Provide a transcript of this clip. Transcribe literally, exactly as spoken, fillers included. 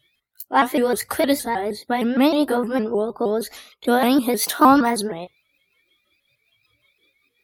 Laffy was criticized by many government locals during his term as mayor.